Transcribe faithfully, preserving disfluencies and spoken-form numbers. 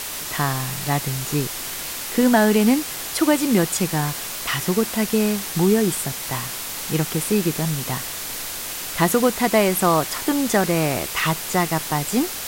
다라든지 그 마을에는 초가집 몇 채가 다소곳하게 모여 있었다. 이렇게 쓰이기도 합니다. 다소곳하다에서 첫 음절에 다자가 빠진